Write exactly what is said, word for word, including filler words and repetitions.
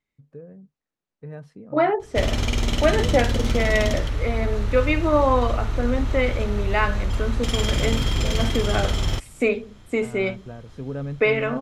¿Ustedes es así o no? Puede ser, puede ser, porque em, yo vivo actualmente en Milán, entonces un- es una ciudad, sí, sí, Ah, sí, claro, seguramente pero allá